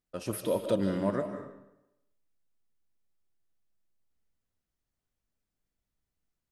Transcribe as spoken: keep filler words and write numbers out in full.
شفته اكتر من مره.